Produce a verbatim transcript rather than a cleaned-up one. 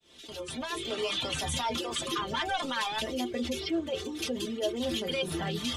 Los más violentos asaltos a mano armada, la percepción de inseguridad de los país.